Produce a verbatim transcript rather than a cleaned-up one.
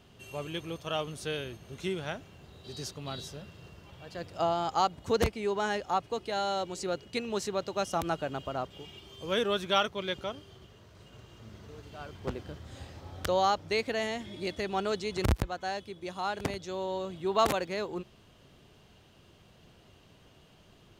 Public लोग थोड़ा उनसे दुखी है नीतीश कुमार से। अच्छा, आप खुद एक युवा हैं, आपको क्या मुसीबत किन मुसीबतों का सामना करना पड़ा आपको? वही रोजगार को लेकर रोजगार को लेकर तो आप देख रहे हैं, ये थे मनोज जी जिन्होंने बताया कि बिहार में जो युवा वर्ग है उन